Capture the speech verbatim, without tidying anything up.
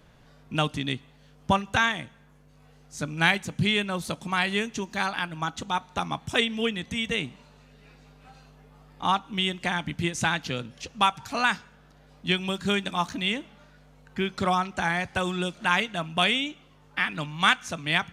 nâu thì này còn tai sầm nay sập pia nâu sọc mai dưỡng chuông ca ăn mặt cho bắp tầm mà phay môi này ti đi ọt miên ca bị pia xa trơn bắp khla dương mưa khơi những ọt khné cứ còn tại tàu lược đáy đầm bấy ăn mặt sầm ép